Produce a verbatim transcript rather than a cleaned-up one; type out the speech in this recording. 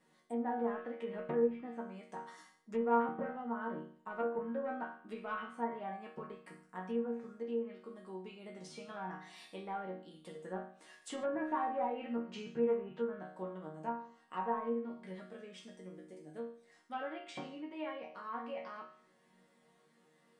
എന്നാൽ രാത്രി ഗൃഹപ്രവേശന സമയത്ത് വിവാഹപ്പുടവ മാറി അവർ കൊണ്ടുവന്ന വിവാഹസാരി അണിഞ്ഞപ്പോഴേക്കും അതീവ സുന്ദരിയായി നിൽക്കുന്ന ഗോപികയുടെ ദൃശ്യങ്ങളാണ് എല്ലാവരും ഏറ്റെടുത്തത്. ചുവന്ന സാരി ആയിരുന്നു ജി പിയുടെ വീട്ടിൽ നിന്ന് കൊണ്ടുവന്നത്. അതായിരുന്നു ഗൃഹപ്രവേശനത്തിന് ഉടുത്തിരുന്നത്. വളരെ ക്ഷീണിതയായി ആകെ ആ